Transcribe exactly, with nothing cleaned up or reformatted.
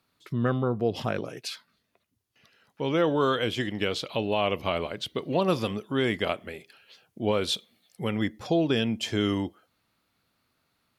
memorable highlights? Well, there were, as you can guess, a lot of highlights. But one of them that really got me was when we pulled into